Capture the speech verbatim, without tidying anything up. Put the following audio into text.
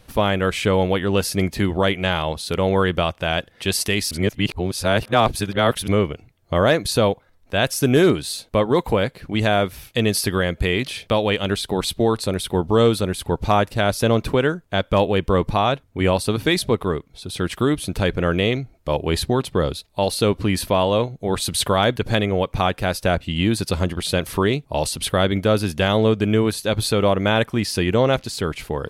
find our show and what you're listening to right now, so don't worry about that. Just stay opposite the dark moving. All right, so that's the news. But real quick, we have an Instagram page, Beltway underscore sports underscore bros underscore podcast, and on Twitter at Beltway Bro Pod. We also have a Facebook group, so search groups and type in our name, Beltway Sports Bros. Also, please follow or subscribe, depending on what podcast app you use. It's one hundred percent free. All subscribing does is download the newest episode automatically, so you don't have to search for it.